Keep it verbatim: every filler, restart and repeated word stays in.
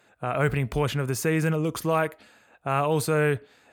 uh, opening portion of the season, it looks like. Uh, also,